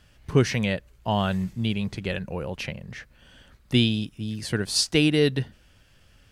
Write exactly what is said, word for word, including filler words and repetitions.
pushing it on needing to get an oil change. The, the sort of stated